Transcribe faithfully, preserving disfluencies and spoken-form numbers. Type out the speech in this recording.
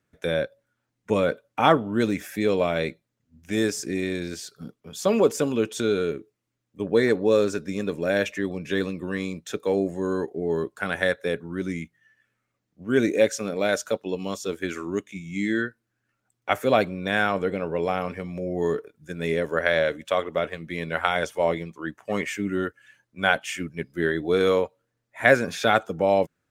that. But I really feel like this is somewhat similar to the way it was at the end of last year when Jalen Green took over, or kind of had that really, really excellent last couple of months of his rookie year. I feel like now they're going to rely on him more than they ever have. You talked about him being their highest volume three-point shooter, not shooting it very well. Hasn't shot the ball